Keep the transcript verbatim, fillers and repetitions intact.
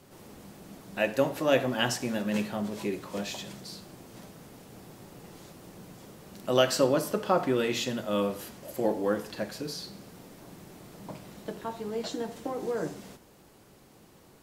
I don't feel like I'm asking that many complicated questions. Alexa, what's the population of Fort Worth, Texas? The population of Fort Worth